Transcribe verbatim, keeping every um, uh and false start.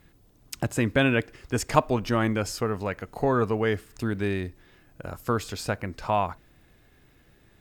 at Saint Benedict, this couple joined us sort of like a quarter of the way through the uh, first or second talk.